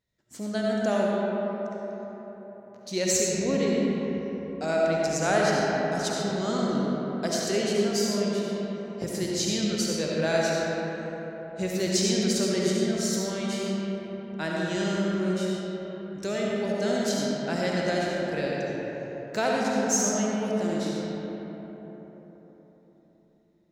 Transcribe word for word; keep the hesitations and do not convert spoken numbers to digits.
fundamental que assegure a aprendizagem articulando as três dimensões, refletindo sobre a prática, refletindo sobre as dimensões, alinhando-as. Então é importante a realidade concreta. Cada dimensão é importante.